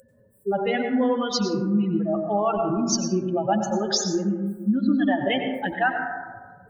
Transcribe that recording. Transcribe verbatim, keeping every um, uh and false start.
La pèrdua o lesió d'un membre o òrgan inservible abans de l'accident no donarà dret a cap